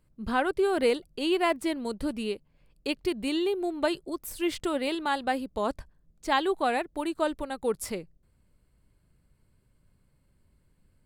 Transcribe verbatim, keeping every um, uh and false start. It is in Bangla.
ভারতীয় রেল এই রাজ্যের মধ্য দিয়ে একটি দিল্লি মুম্বাই উৎসৃষ্ট রেল মালবাহী পথ চালু করার পরিকল্পনা করছে।